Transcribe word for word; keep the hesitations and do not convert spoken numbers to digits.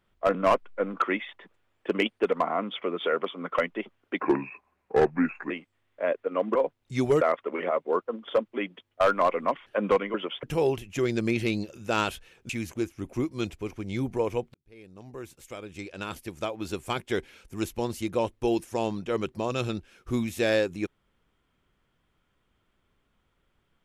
are not increased to meet the demands for the service in the county, because obviously uh, the number of you were, staff that we have working simply are not enough in Donegal. I told during the meeting that issues with recruitment, but when you brought up the pay and numbers strategy and asked if that was a factor, the response you got both from Dermot Monaghan, who's uh, the